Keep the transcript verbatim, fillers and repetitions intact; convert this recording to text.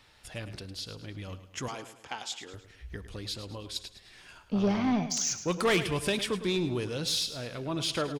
Hampton, so maybe I'll drive past your, your place almost. Yes. Um, well, great. Well, thanks for being with us. I, I want to start